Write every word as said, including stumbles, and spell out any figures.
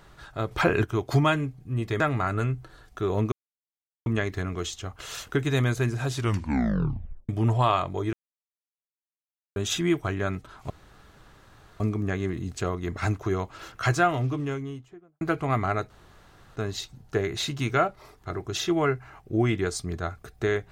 팔, 그 구만이 되면 가장 많은 그 언급량이 되는 것이죠. 그렇게 되면서 이제 사실은 문화 뭐 이런 시위 관련 언급량이 저기 많고요. 가장 언급량이 최근 한 달 동안 많았던 시대, 시기가 바로 그 시월 오일이었습니다. 그때